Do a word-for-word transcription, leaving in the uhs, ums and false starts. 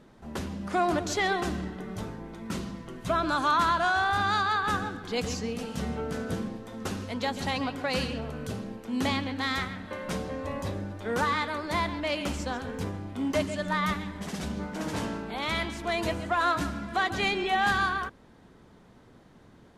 Croon a tune from the heart of Dixie, and just hang my cradle, mammy mine, right on that Mason-Dixie line, and swing it from Virginia